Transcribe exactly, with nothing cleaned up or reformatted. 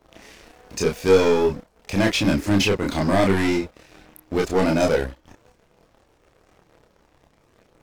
to feel connection and friendship and camaraderie with one another.